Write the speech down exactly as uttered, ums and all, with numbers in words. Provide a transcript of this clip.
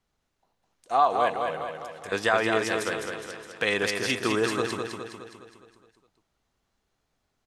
Ah, bueno, bueno, bueno. Entonces ya vives el sueño. Pero es que si tú vives con tu...